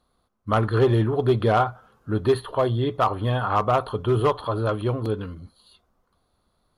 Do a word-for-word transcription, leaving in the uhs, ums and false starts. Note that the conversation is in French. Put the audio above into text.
Malgré les lourds dégâts, le destroyer parvient à abattre deux autres avions ennemis.